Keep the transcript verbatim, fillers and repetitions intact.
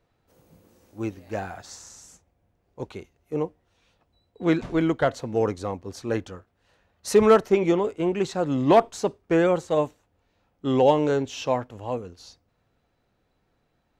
with gas. Okay, you know, we'll we'll look at some more examples later. Similar thing, you know, English has lots of pairs of long and short vowels.